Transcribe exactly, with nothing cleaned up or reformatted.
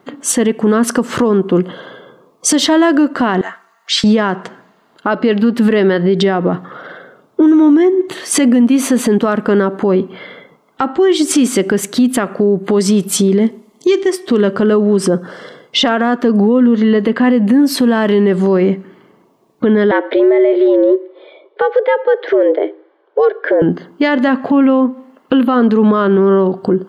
să recunoască frontul, să-și aleagă calea și iată, a pierdut vremea degeaba. Un moment se gândi să se întoarcă înapoi, apoi își zise că schița cu pozițiile e destulă călăuză și arată golurile de care dânsul are nevoie. Până la primele linii va putea pătrunde oricând, iar de acolo îl va îndruma norocul.